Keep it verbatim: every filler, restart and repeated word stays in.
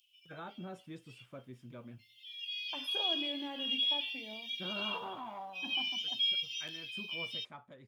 Verraten hast, wirst du sofort wissen, glaub mir. Ach so, Leonardo DiCaprio. Ah, eine zu große Klappe. Ich